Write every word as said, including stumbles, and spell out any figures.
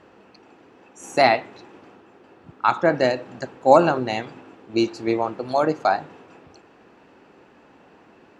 set. After that, the column name which we want to modify.